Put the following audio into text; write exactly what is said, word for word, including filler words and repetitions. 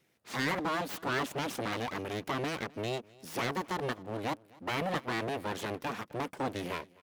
Fire بال squash نے شمالی امریکہ میں اپنی زیادہ تر مقبولیت بین الاقوامی ورژن کے حق میں کھو دی ہے۔